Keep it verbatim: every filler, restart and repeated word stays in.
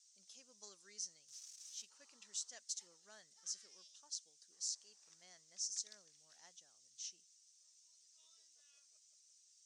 Incapable of reasoning, she quickened her steps to a run as if it were possible to escape a man necessarily more agile than she.